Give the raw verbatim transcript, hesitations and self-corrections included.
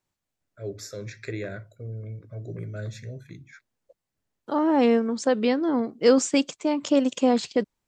a opção de criar com alguma imagem ou vídeo. Ah, eu não sabia, não. Eu sei que tem aquele que acho que é